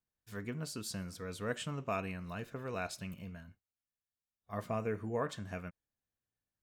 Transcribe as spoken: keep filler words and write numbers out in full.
the forgiveness of sins, the resurrection of the body, and life everlasting. Amen. Our Father, who art in heaven,